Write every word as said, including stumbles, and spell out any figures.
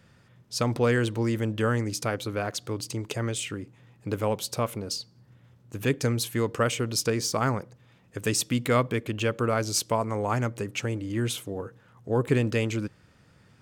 Some players believe enduring these types of acts builds team chemistry and develops toughness. The victims feel pressure to stay silent. If they speak up, it could jeopardize a spot in the lineup they've trained years for, or could endanger the